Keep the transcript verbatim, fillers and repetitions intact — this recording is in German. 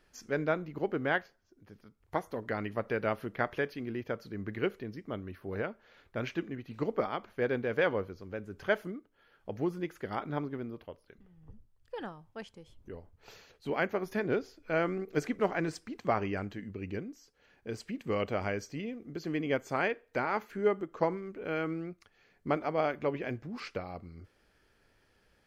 Wenn dann die Gruppe merkt, das passt doch gar nicht, was der da für K-Plättchen gelegt hat zu dem Begriff, den sieht man nämlich vorher, dann stimmt nämlich die Gruppe ab, wer denn der Werwolf ist. Und wenn sie treffen, obwohl sie nichts geraten haben, gewinnen sie trotzdem. Genau, richtig. Ja, so einfach ist Tennis. Ähm, es gibt noch eine Speed-Variante übrigens. Äh, Speedwörter heißt die. Ein bisschen weniger Zeit. Dafür bekommt ähm, man aber, glaube ich, einen Buchstaben.